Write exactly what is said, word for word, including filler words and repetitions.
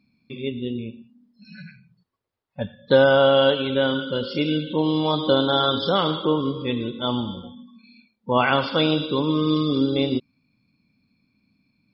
بإذنه حتى إذا فشلتم وتنازعتم في الأمر وعصيتم من